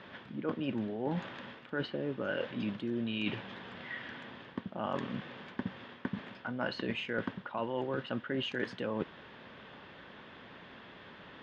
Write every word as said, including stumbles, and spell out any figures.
you don't need wool per se, but you do need, um, I'm not so sure if cobble works. I'm pretty sure it still